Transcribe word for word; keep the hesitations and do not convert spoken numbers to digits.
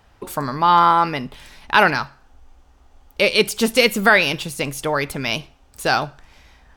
from her mom, and I don't know. It, it's just, it's a very interesting story to me. So